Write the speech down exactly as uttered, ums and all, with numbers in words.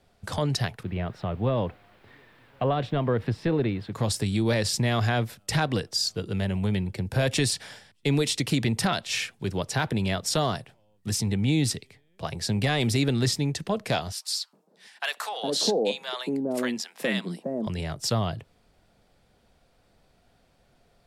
contact with the outside world. A large number of facilities across the U S now have tablets that the men and women can purchase in which to keep in touch with what's happening outside, listening to music, playing some games, even listening to podcasts. And of course, and of course emailing, emailing friends and family, friends and family on the outside.